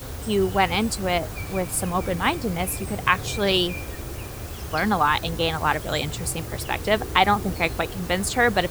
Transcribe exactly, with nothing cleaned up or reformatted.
if you went into it with some open-mindedness, you could actually learn a lot and gain a lot of really interesting perspective. I don't think I quite convinced her, but if